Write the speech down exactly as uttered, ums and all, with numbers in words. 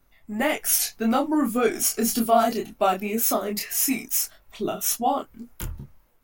Next, the number of votes is divided by the assigned seats, plus one.